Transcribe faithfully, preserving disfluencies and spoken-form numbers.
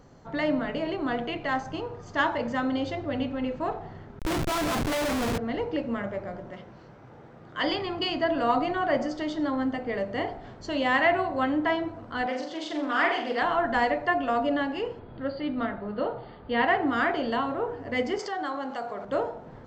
Apply ಮಾಡಿ ಅಲ್ಲಿ multi tasking staff examination twenty twenty four click on apply ಅನ್ನೋದ್ರ ಮೇಲೆ ಕ್ಲಿಕ್ ಮಾಡಬೇಕಾಗುತ್ತೆ. ಅಲ್ಲಿ ನಿಮಗೆ ಇದರ ಲಾಗಿನ್ ಆರ್ ರಿಜಿಸ್ಟ್ರೇಷನ್ ನಾವು ಅಂತ ಕೇಳುತ್ತೆ. ಸೊ ಯಾರ್ಯಾರು ಒನ್ ಟೈಮ್ ರಿಜಿಸ್ಟ್ರೇಷನ್ ಮಾಡಿದ್ದೀರಾ ಅವ್ರು ಡೈರೆಕ್ಟಾಗಿ ಲಾಗಿನ್ ಆಗಿ ಪ್ರೊಸೀಡ್ ಮಾಡ್ಬೋದು. ಯಾರ್ಯಾರು ಮಾಡಿಲ್ಲ ಅವರು ರಿಜಿಸ್ಟರ್ ನಾವು ಅಂತ ಕೊಟ್ಟು